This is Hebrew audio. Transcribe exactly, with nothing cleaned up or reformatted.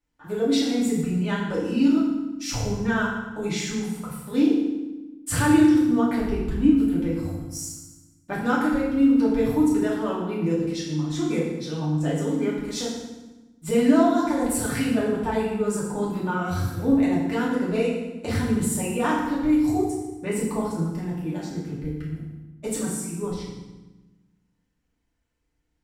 ולא משנה אם זה בניין בעיר, שכונה או יישוב כפרי, צריכה להיות תנועה כלפי פנים וכלפי חוץ. והתנועה כלפי פנים וכלפי חוץ בדרך כלל אומרים להיות בקשר עם הרשות, להיות בקשר עם המועצה האזורית, להיות בקשר. זה לא רק על הצרכים ועל מתי יהיו הזעקות ומערך חירום, אלא גם לגבי איך אני מסייעת כלפי חוץ, ואיזה כוח זה נותן לקהילה שלי כלפי פנים. עצם הסיוע שלי.